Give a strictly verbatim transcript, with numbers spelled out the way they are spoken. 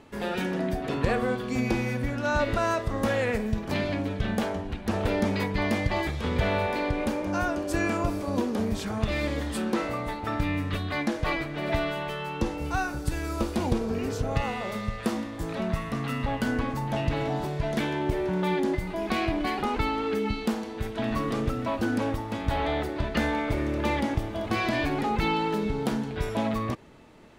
Never give your love, my friend, unto a foolish heart, unto a foolish heart.